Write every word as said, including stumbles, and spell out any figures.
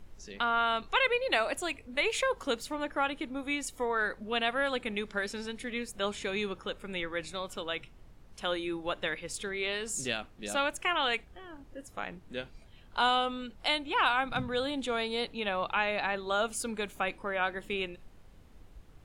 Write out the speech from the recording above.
See. Um, but I mean, you know, it's like they show clips from the Karate Kid movies for whenever like a new person is introduced, they'll show you a clip from the original to like tell you what their history is. Yeah, yeah. So it's kind of like, eh, it's fine. Yeah. Um, and yeah, I'm I'm really enjoying it. You know, I I love some good fight choreography, and